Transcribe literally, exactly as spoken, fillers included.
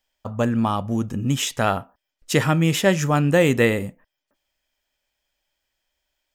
بل معبود نشته چې همیشه ژوندی دی.